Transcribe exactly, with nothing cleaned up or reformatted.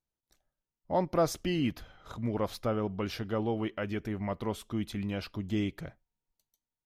Он проспит, — хмуро вставил большеголовый, одетый в матросскую тельняшку Гейка.